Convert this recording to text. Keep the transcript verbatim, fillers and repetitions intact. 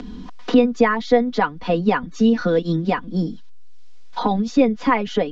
添加生长培养基和营养液。红苋菜水